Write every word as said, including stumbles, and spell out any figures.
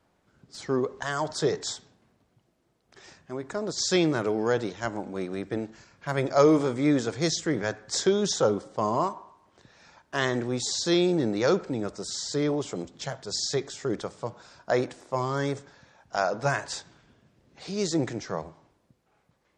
throughout it. And we've kind of seen that already, haven't we? We've been having overviews of history. We've had two so far. And we've seen in the opening of the seals from chapter six through to eight five uh, that he is in control.